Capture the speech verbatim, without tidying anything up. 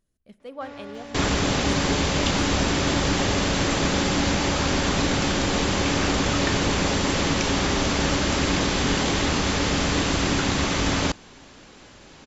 If they want any of